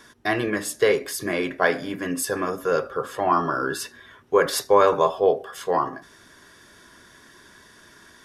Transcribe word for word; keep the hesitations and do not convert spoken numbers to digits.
Any mistakes made by even some of the performers would spoil the whole performance.